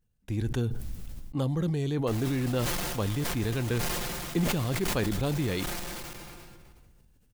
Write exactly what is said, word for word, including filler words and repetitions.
തീരത്ത് നമ്മുടെ മേലെ വന്നു വീഴുന്ന വലിയ തിര കണ്ട് എനിക്ക് ആകെ പരിഭ്രാന്തിയായി.